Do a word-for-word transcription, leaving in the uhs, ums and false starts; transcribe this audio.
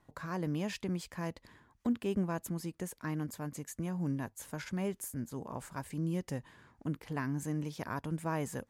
vokale Mehrstimmigkeit und Gegenwartsmusik des einundzwanzigsten Jahrhunderts verschmelzen so auf raffinierte und klangsinnliche Art und Weise,